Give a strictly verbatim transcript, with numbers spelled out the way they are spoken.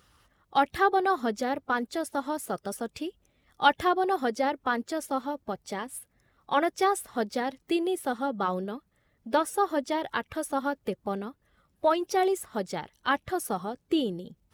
ଅଠାବନ ହଜାର ପାଞ୍ଚଶହ ସତଷଠି, ଅଠାବନ ହଜାର ପାଞ୍ଚଶହ ପଚାଶ, ଅଣଚାଶ ହଜାର ତିନିଶହ ବାଉନ, ଦଶ ହଜାର ଆଠଶହ ତେପନ, ପଇଁଚାଳିଶ ହଜାର ଆଠଶହ ତିନି ।